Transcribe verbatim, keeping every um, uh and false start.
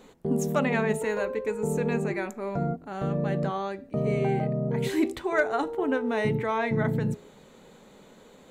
It's funny how I say that because as soon as I got home, uh, my dog, he actually tore up one of my drawing reference